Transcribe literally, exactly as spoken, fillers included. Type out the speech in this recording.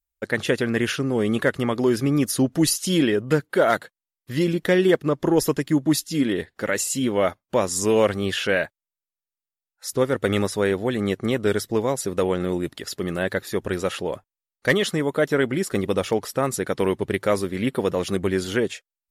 окончательно решено и никак не могло измениться. Упустили! Да как? Великолепно просто-таки упустили! Красиво! Позорнейше! Стовер, помимо своей воли, нет-нет, да и расплывался в довольной улыбке, вспоминая, как все произошло. Конечно, его катер и близко не подошел к станции, которую по приказу Великого должны были сжечь.